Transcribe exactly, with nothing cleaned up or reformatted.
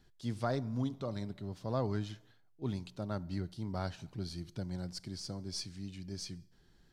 que vai muito além do que eu vou falar hoje. O link está na bio aqui embaixo, inclusive também na descrição desse vídeo e desse,